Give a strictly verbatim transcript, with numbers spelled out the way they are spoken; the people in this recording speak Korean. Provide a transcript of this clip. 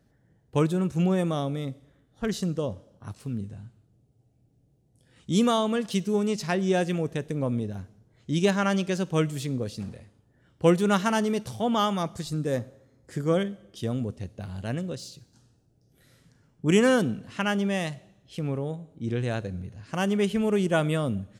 벌 주는 부모의 마음이 훨씬 더 아픕니다. 이 마음을 기드온이 잘 이해하지 못했던 겁니다. 이게 하나님께서 벌 주신 것인데, 벌 주는 하나님이 더 마음 아프신데 그걸 기억 못했다라는 것이죠. 우리는 하나님의 힘으로 일을 해야 됩니다. 하나님의 힘으로 일하면